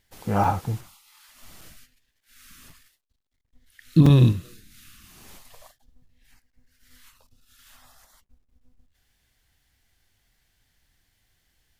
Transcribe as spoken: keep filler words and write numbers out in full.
야, 그, 음,